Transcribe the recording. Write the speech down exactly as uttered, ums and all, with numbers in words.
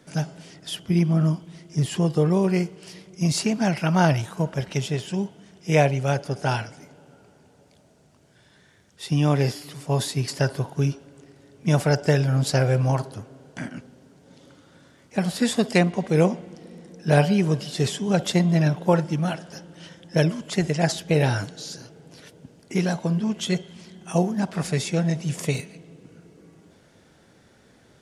esprimono il suo dolore insieme al rammarico perché Gesù è arrivato tardi. Signore, se tu fossi stato qui, mio fratello non sarebbe morto. E allo stesso tempo però l'arrivo di Gesù accende nel cuore di Marta la luce della speranza e la conduce a una professione di fede.